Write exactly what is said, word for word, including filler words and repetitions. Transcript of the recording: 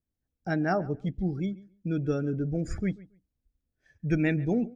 Un arbre qui pourrit ne donne de bons fruits. De même donc,